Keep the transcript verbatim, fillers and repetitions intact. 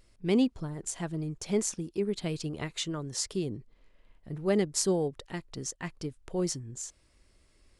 Many plants have an intensely irritating action on the skin, and when absorbed act as active poisons.